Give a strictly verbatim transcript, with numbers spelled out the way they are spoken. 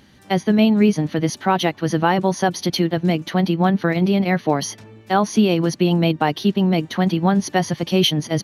As the main reason for this project was a viable substitute of MiG twenty-one for Indian Air Force, L C A was being made by keeping MiG twenty-one specifications as